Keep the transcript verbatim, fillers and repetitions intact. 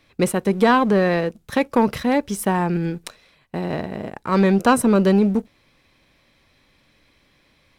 mais ça te garde euh, très concret, puis ça... Euh, en même temps, ça m'a donné beaucoup...